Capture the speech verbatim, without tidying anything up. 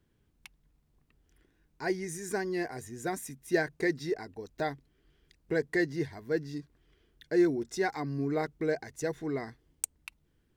Ayiziza nye aziza si tia kedzi agɔta kple kedzi havedzi eye wòtia amu la kple atiaƒu la.